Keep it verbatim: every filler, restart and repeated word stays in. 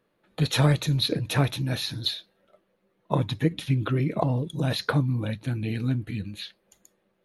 The Titans and Titanesses are depicted in Greek art less commonly than the Olympians.